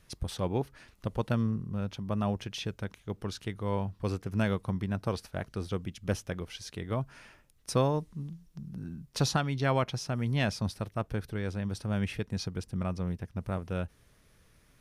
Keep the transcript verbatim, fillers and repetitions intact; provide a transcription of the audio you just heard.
sposobów, to potem trzeba nauczyć się takiego polskiego pozytywnego kombinatorstwa, jak to zrobić bez tego wszystkiego, co czasami działa, czasami nie. Są startupy, w które ja zainwestowałem i świetnie sobie z tym radzą i tak naprawdę